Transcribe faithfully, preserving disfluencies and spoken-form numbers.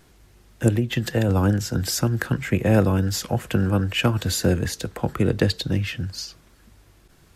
Allegiant Airlines and Sun Country Airlines often run charter service to popular destinations.